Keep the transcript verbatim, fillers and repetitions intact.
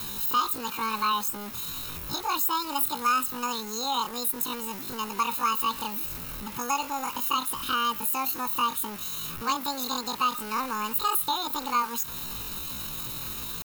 effects from the coronavirus, and people are saying this could last for another year, at least in terms of, you know, the butterfly effect of the political effects it has, the social effects, and when things are going to get back to normal. And it's kind of scary to think about. We're